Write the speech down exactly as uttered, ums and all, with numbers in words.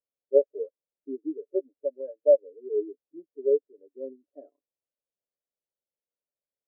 Therefore, he is either hidden somewhere in Beverly or he has sneaked away to an adjoining town.